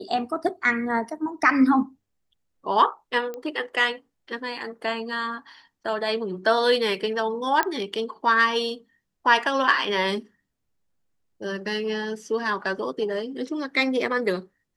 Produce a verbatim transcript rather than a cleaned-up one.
em có thích ăn à, các món canh không? Có, em thích ăn canh. Em hay ăn canh uh, rau đay mùng tơi này, canh rau ngót này, canh khoai, khoai các loại này, rồi canh uh, su hào cà rốt gì đấy. Nói chung là canh thì em ăn được.